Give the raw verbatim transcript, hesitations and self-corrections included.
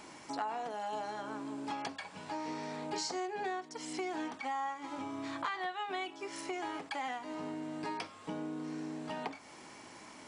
darling. You shouldn't have to feel like that. I never make you feel like that.